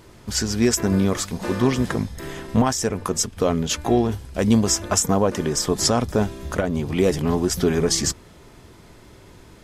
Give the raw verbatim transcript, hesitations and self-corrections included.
с известным нью-йоркским художником, мастером концептуальной школы, одним из основателей соцарта, крайне влиятельного в истории российского